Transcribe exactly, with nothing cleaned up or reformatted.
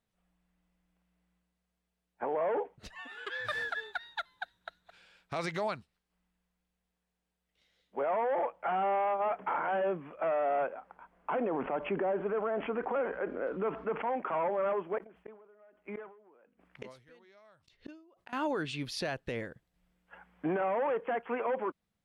Hello? How's it going? Well, uh, I've uh, I never thought you guys would ever answer the, que- the the phone call, and I was waiting to see whether or not you ever would. Well, it's here we are. Two hours you've sat there. No, it's actually over